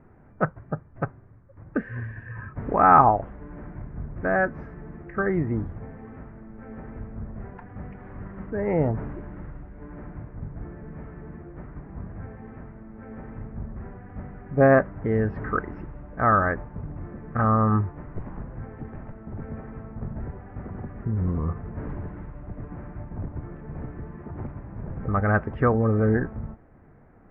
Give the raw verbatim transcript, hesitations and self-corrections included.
Wow. That's crazy. Man. That is crazy. Alright. Um. Hmm. Am I gonna have to kill one of their